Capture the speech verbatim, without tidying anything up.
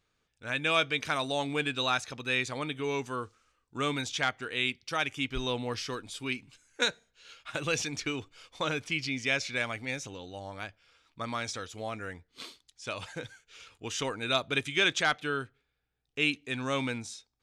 And I know I've been kind of long-winded the last couple of days. I want to go over Romans chapter eight, try to keep it a little more short and sweet. I listened to one of the teachings yesterday. I'm like, man, it's a little long. I my mind starts wandering. So we'll shorten it up. But if you go to chapter eight in Romans,